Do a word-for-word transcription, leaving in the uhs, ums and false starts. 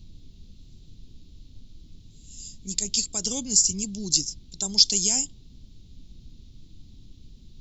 Никаких подробностей не будет, потому что я